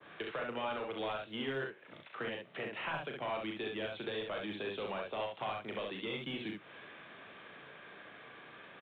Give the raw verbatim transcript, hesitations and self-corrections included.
A friend of mine over the last year, fantastic pod we did yesterday, if I do say so myself, talking about the Yankees. We